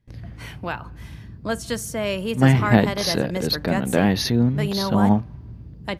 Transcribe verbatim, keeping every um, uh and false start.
Well, let's just say he's My as hard-headed as a Mister Gutsy. Die soon, but you know so... what? I